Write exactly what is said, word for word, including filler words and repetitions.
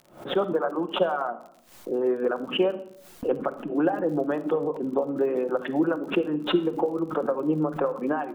de la lucha eh, de la mujer, en particular en momentos en donde la figura de la mujer en Chile cobra un protagonismo extraordinario.